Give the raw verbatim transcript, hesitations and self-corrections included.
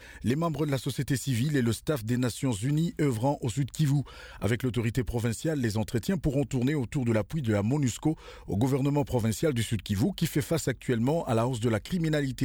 les membres de la société civile et le staff des Nations Unies œuvrant au Sud Kivu. Avec l'autorité provinciale, les entretiens pourront tourner autour de l'appui de la MONUSCO au gouvernement provincial du Sud Kivu qui fait face actuellement à la hausse de la criminalité